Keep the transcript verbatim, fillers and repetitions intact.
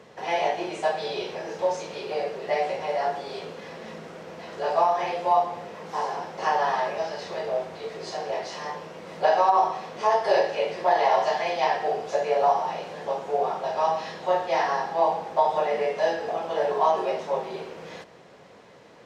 ให้อาทิตย์สามีก็คือพวกซีดีเอได้เป็นไฮดรามีนแล้วก็ให้พวกพาราก็จะช่วยลด diffusion reaction แล้วก็ถ้าเกิดเห็นขึ้นมาแล้วจะให้ยากลุ่มสเตียรอยด์ลดบวมแล้วก็พ่นยาพวกมองโคเลเดเตอร์คือพ่นโคเลโรอลหรือเวนโทลิน